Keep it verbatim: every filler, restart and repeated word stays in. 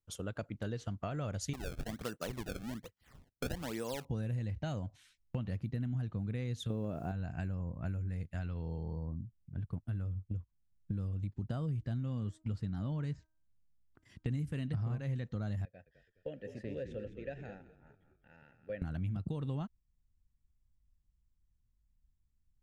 pasó la capital de San Pablo, ahora sí, el centro del país literalmente. Pero removió poderes del Estado. Ponte, aquí tenemos al Congreso, a, la, a, lo, a, los, a, lo, a los, los, los diputados y están los, los senadores. Tenés diferentes Ajá. poderes electorales acá. Ponte, si sí, tú eso sí, los tiras a, a, bueno, a la misma Córdoba,